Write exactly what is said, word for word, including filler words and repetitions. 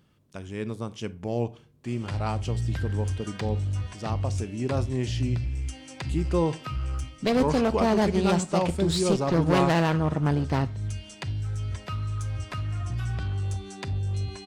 Takže jednoznačne bol tým hráčom z týchto dvoch, ktorý bol v zápase výraznejší. Kittle trošku ako keby nás tá ofenzíva zabudla.